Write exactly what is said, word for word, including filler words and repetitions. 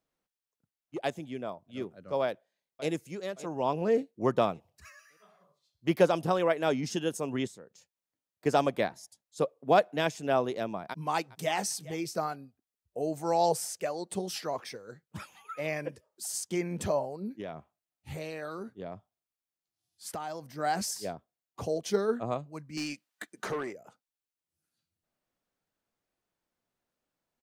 I think you know. I you. I Go ahead. And if you answer wrongly, we're done. Because I'm telling you right now, you should have done some research. Because I'm a guest. So what nationality am I? My guess, based on overall skeletal structure and skin tone, yeah, hair, yeah, style of dress, yeah, culture, uh-huh. would be Korea.